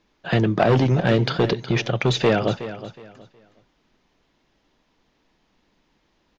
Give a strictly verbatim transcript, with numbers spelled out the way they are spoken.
einem baldigen Eintritt in die Stratosphäre.